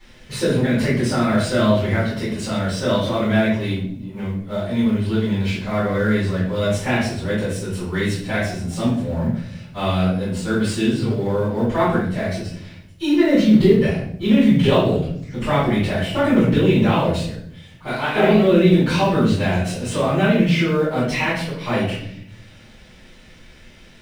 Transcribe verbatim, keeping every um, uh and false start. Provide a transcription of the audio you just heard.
It says we're going to take this on ourselves, we have to take this on ourselves. Automatically, you know, uh, anyone who's living in the Chicago area is like, well, that's taxes, right? That's, that's a raise of taxes in some form, uh, and services or, or property taxes. Even if you did that, even if you doubled the property tax, you're talking about a billion dollars here. I, I don't know that it even covers that. So I'm not even sure a tax hike